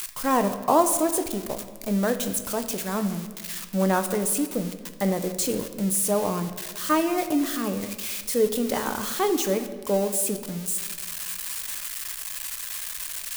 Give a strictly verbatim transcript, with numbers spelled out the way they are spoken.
A crowd of all sorts of people and merchants collected round them. One offered a sequin, another two, and so on, higher and higher, till they came to a hundred gold sequins.